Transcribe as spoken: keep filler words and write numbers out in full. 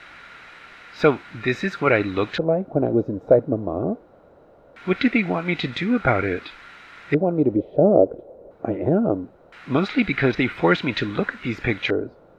So this is what I looked like when I was inside Mama? What do they want me to do about it? They want me to be shocked. I am. Mostly because they forced me to look at these pictures.